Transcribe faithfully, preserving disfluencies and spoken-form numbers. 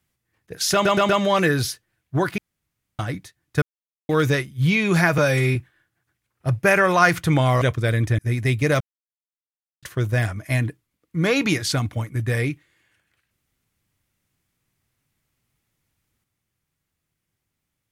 that some, someone is working night to make sure that you have a a better life tomorrow. Up with that intent, they they get up for them, and maybe at some point in the day,